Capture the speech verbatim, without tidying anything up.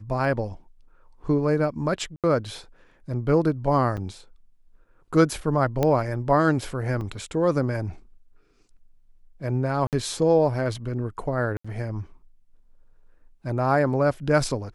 Bible, who laid up much goods and builded barns, goods for my boy and barns for him to store them in. And now his soul has been required of him, and I am left desolate.